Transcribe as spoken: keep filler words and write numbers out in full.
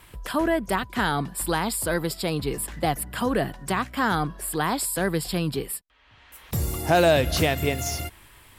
Coda.com slash service changes. That's Coda.com slash service changes. Hello, champions.